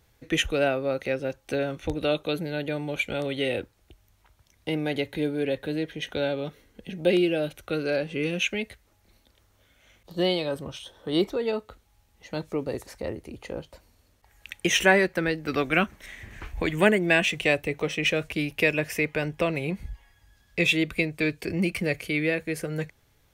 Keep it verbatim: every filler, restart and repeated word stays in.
Középiskolával kezdett foglalkozni nagyon most, mert ugye én megyek jövőre középiskolába, és beiratkozás, ilyesmik. A lényeg az most, hogy itt vagyok, és megpróbáljuk a Scary Teacher-t. És rájöttem egy dologra, hogy van egy másik játékos is, aki kérlek szépen Tani, és egyébként őt Nicknek hívják, viszont